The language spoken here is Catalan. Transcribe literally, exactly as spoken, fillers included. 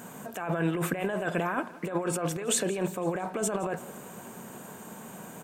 acceptaven l'ofrena de gra, llavors els déus serien favorables a la batalla.